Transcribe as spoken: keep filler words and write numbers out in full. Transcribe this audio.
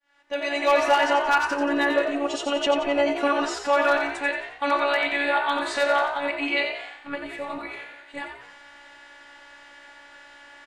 The million guys that is our past all in there, look, you just want to jump in there, you kind of want to skydive into it. I'm not going to let you do that, I'm going to set it up, I'm going to eat it, and make you feel hungry, yeah.